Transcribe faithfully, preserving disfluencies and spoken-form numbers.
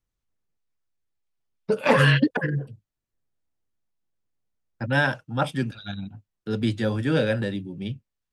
Karena Mars juga lebih jauh juga kan dari bumi.